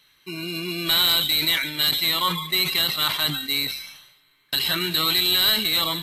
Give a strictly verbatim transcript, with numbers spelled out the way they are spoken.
ما بنعمة ربك فحدث. الحمد لله رب